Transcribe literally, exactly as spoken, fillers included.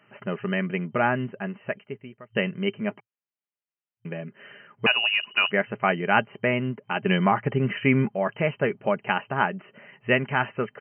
listeners remembering brands and sixty-three percent making a them. Diversify your ad spend, add a new marketing stream, or test out podcast ads, Zencastr's